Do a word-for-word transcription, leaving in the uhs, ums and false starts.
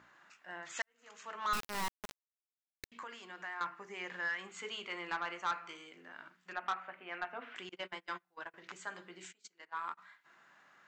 eh, se avete un formato piccolino da poter inserire nella varietà del, della pasta che gli andate a offrire, meglio ancora, perché essendo più difficile da